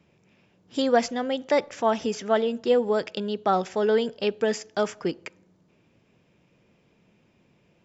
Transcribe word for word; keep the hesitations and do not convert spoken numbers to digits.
he was nominated for his volunteer work in Nepal following April's earthquake